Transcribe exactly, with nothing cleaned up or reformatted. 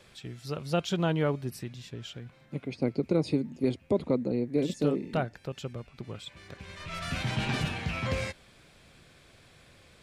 Czyli w, za, w zaczynaniu audycji dzisiejszej. Jakoś tak, to teraz się, wiesz, podkład daje wiercę. To, i... Tak, to trzeba podgłaśnić. Tak.